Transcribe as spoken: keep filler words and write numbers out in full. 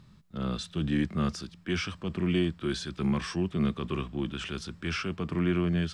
сто девятнадцать пеших патрулей, то есть это маршруты, на которых будет осуществляться пешее патрулирование